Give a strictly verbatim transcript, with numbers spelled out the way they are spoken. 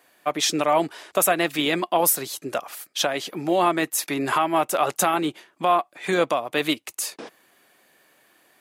arabischen Raum, das eine W M ausrichten darf. Scheich Mohammed bin Hamad Al Thani war hörbar bewegt.